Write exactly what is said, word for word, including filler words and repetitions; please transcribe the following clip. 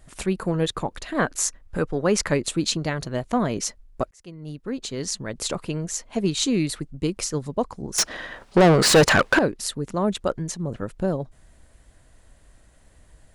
three-cornered cocked hats, purple waistcoats reaching down to their thighs, buckskin knee breeches, red stockings, heavy shoes with big silver buckles, long shirt-out coats with large buttons and mother-of-pearl.